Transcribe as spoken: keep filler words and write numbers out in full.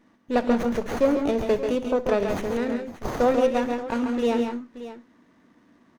La construcción es de tipo tradicional, sólida, amplia,